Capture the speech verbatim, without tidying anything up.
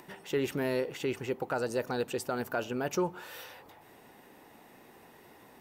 Chcieliśmy, chcieliśmy się pokazać z jak najlepszej strony w każdym meczu.